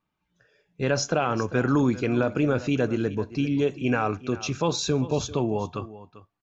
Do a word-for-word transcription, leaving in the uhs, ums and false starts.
Era strano per lui che nella prima fila delle bottiglie, in alto, ci fosse un posto vuoto.